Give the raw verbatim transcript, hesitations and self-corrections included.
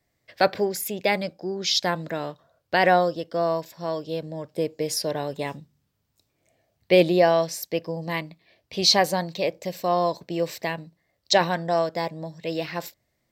و پوسیدن گوشتم را برای گاوهای مرده بسرایم. به الیاس بگو من پیش از آن که اتفاق بیفتم جهان را در مهره هفت